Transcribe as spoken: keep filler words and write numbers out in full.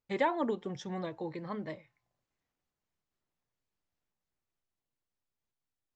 대량으로 좀 주문할 거긴 한데.